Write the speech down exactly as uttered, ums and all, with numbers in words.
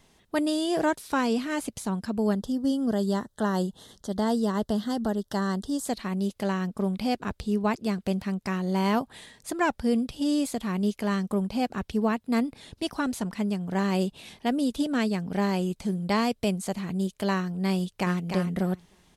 วันนี้รถไฟห้าสิบสองขบวนที่วิ่งระยะไกลจะได้ย้ายไปให้บริการที่สถานีกลางกรุงเทพอภิวัตรอย่างเป็นทางการแล้วสำหรับพื้นที่สถานีกลางกรุงเทพอภิวัตรนั้นมีความสำคัญอย่างไรและมีที่มาอย่างไรถึงได้เป็นสถานีกลางในการเดินรถ